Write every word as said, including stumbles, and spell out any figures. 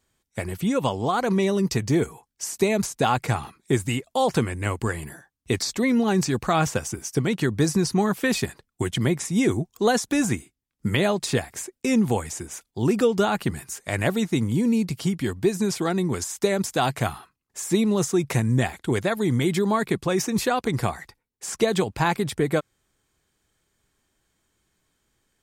And if you have a lot of mailing to do, Stamps dot com is the ultimate no-brainer. It streamlines your processes to make your business more efficient, which makes you less busy. Mail checks, invoices, legal documents, and everything you need to keep your business running with Stamps dot com. Seamlessly connect with every major marketplace and shopping cart. Schedule package pickup.